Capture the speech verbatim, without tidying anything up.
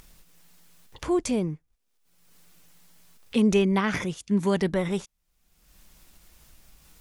Putin. In den Nachrichten wurde berichtet,